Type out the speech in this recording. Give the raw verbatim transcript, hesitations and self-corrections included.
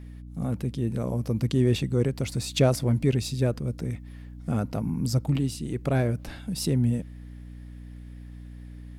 а, такие дела. Вот он такие вещи говорит, то, что сейчас вампиры сидят в этой, а, там, закулисье и правят всеми